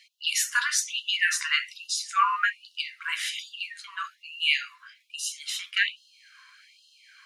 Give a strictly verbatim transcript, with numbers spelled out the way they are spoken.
Estas primeras letras forman el referido griego que significa